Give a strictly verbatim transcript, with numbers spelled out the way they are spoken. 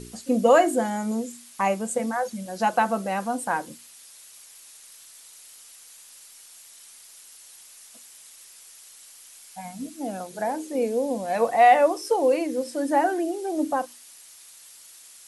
Acho que em dois anos, aí você imagina, já estava bem avançado. É, é o Brasil, é, o- é o SUS, o SUS é lindo no papel.